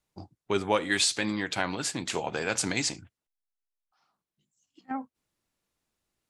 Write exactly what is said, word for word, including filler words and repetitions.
with what you're spending your time listening to all day. That's amazing.